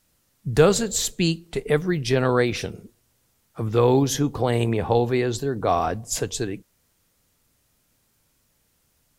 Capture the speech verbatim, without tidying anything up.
Does it speak to every generation of those who claim Jehovah as their God, such that it